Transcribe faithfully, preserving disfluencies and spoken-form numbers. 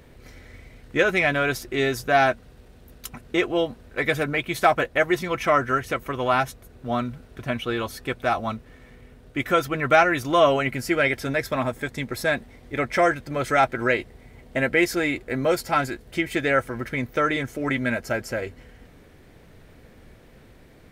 The other thing I noticed is that it will, like I said, make you stop at every single charger except for the last one. Potentially it'll skip that one, because when your battery's low, and you can see when I get to the next one I'll have fifteen percent, it'll charge at the most rapid rate. And it basically, and most times it keeps you there for between thirty and forty minutes, I'd say.